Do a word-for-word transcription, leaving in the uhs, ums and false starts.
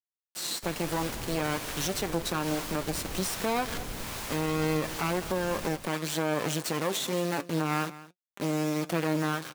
takie wątki jak życie bocianów na wysypiskach albo także życie roślin na terenach